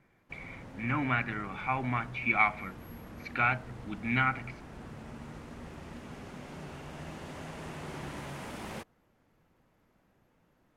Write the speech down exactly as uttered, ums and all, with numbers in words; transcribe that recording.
No matter how much he offered, Scott would not accept.